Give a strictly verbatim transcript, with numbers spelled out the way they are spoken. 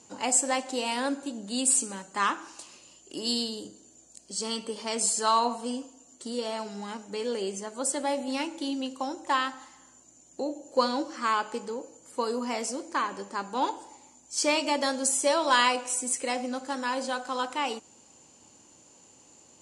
Essa daqui é antiguíssima, tá? E, gente, resolve que é uma beleza. Você vai vir aqui me contar o quão rápido foi o resultado, tá bom? Chega dando seu like, se inscreve no canal e já coloca aí.